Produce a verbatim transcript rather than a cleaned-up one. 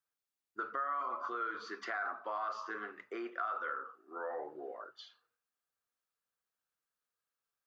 The borough includes the town of Boston and eight other rural wards.